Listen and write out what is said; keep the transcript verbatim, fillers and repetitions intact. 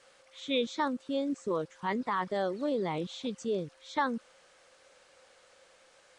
是上天所传达的未来事件。上